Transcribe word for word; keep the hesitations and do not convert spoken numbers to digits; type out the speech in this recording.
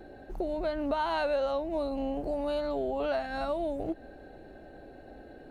กูเป็นบ้าไปแล้วมึงกูไม่รู้แล้ว